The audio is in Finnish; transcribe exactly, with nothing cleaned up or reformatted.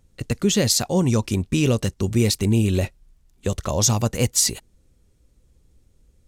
että kyseessä on jokin piilotettu viesti niille, jotka osaavat etsiä.